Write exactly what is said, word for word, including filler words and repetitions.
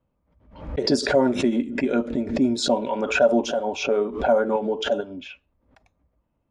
It is currently the opening theme song on the Travel Channel show Paranormal Challenge.